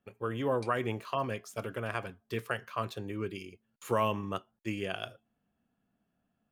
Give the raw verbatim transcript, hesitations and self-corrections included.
where you are writing comics that are going to have a different continuity from the uh,